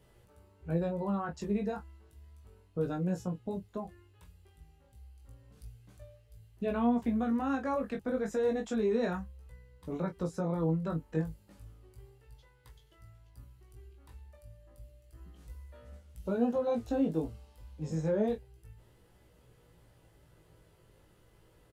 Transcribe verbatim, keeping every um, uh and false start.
Ritengo una accesibilità dove talmente un punto. Ya no vamos a filmar más acá porque espero que se hayan hecho la idea. El resto es redundante. Ponen otro planchadito. Y si se ve